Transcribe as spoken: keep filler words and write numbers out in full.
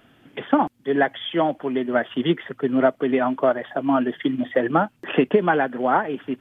essence de l'action pour les droits civiques, ce que nous rappelait encore récemment le film Selma, c'était maladroit et c'est